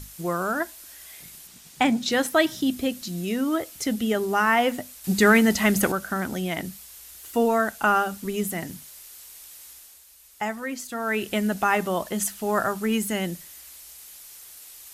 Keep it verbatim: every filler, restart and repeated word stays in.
were. And just like he picked you to be alive during the times that we're currently in, for a reason. Every story in the Bible is for a reason.